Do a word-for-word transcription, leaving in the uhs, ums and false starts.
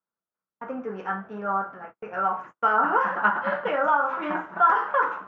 I think to be auntie lor to like take a lot of stuff take a lot of free stuff